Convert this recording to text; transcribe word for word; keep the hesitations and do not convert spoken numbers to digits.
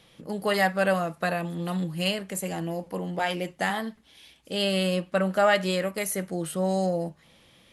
un collar para, para una mujer que se ganó por un baile tal, eh, para un caballero que se puso